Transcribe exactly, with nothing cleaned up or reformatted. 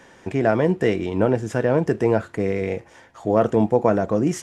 tranquilamente y no necesariamente tengas que jugarte un poco a la codicia